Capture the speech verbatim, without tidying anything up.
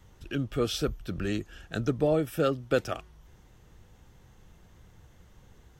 imperceptibly, and the boy felt better.